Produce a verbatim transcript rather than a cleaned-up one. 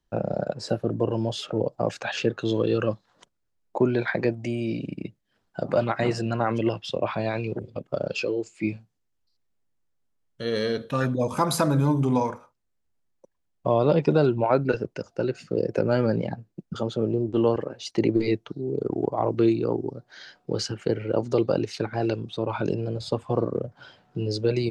اسافر بره مصر وافتح شركة صغيرة. كل الحاجات دي هبقى انا عايز ان انا اعملها بصراحة يعني، وهبقى شغوف فيها. إيه طيب لو خمسة مليون دولار؟ اه لا، كده المعادلة بتختلف تماما يعني. خمسة مليون دولار اشتري بيت و- وعربية و- واسافر، افضل بقى الف في العالم بصراحة، لان انا السفر بالنسبة لي